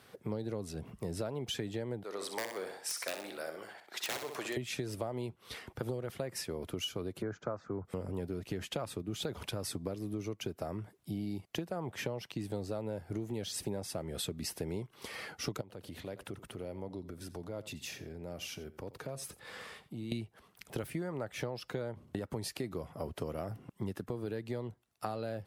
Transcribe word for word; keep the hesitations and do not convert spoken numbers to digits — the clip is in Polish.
Moi drodzy, zanim przejdziemy do rozmowy z Kamilem, chciałbym podzielić się z Wami pewną refleksją. Otóż od jakiegoś czasu, no nie do jakiegoś czasu, od dłuższego czasu bardzo dużo czytam i czytam książki związane również z finansami osobistymi. Szukam takich lektur, które mogłyby wzbogacić nasz podcast i trafiłem na książkę japońskiego autora, Nietypowy region, ale